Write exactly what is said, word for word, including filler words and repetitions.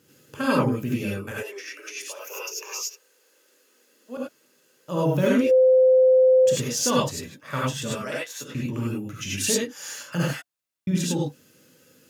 Power Video. Produced by Fastcast. What are very to get started, how to direct the people who will produce it, and how usable